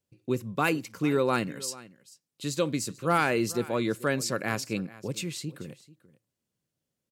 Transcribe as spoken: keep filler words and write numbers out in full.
with bite clear aligners. Just don't be surprised if all your friends start asking, "What's your secret?"